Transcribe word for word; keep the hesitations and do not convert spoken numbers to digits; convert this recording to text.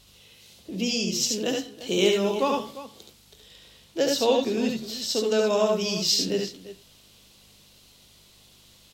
visene til noe. Det så ut som det var visene